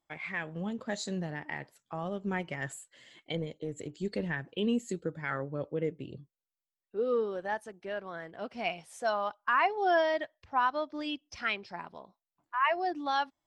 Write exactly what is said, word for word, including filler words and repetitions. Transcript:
I have one question that I ask all of my guests, and it is, if you could have any superpower, what would it be? Ooh, that's a good one. Okay, so I would probably time travel. I would love